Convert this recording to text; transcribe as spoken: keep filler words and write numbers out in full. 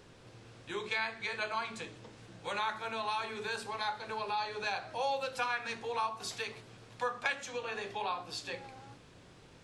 You can't get anointed. We're not going to allow you this. We're not going to allow you that. All the time they pull out the stick. Perpetually they pull out the stick.